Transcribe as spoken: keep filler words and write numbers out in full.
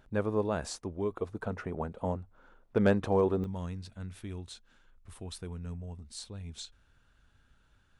Nevertheless, the work of the country went on. The men toiled in the mines and fields, perforce they were no more than slaves.